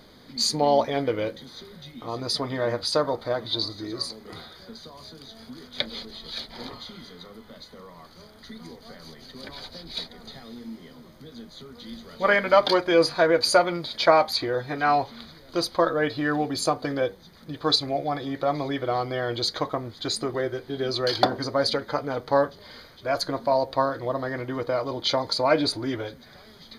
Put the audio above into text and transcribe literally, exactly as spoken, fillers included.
small end of it. On this one here, I have several packages of these. The sauce is rich and delicious, and the cheeses are the best there are. Treat your family to an authentic Italian meal. Visit Sergi's restaurant. What I ended up with is I have seven chops here, and now this part right here will be something that the person won't want to eat, but I'm going to leave it on there and just cook them just the way that it is right here, because if I start cutting that apart, that's going to fall apart, and what am I going to do with that little chunk? So I just leave it.